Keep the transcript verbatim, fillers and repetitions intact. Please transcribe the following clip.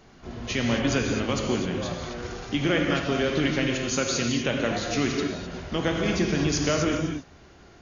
чем мы обязательно воспользуемся. Играть на клавиатуре, конечно, совсем не так, как с джойстиком, но, как видите, это не сказывает